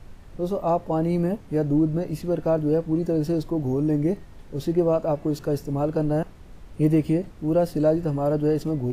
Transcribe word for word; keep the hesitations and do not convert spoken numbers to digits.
दोस्तों आप पानी में या दूध में इसी प्रकार जो है पूरी तरह से इसको घोल लेंगे। उसी के बाद आपको इसका इस्तेमाल करना है। ये देखिए पूरा शिलाजीत हमारा जो है इसमें घुल